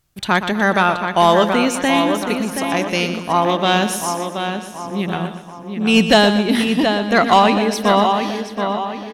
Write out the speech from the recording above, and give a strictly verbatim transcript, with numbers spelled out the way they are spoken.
talk to her about all of these things because I think all of us, all of us, you know, need them. Need them. They're all useful.